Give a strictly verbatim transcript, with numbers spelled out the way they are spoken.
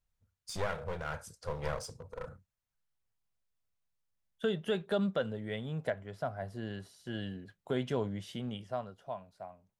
其他人会拿止痛药什么的。所以最根本的原因，感觉上还是是归咎于心理上的创伤，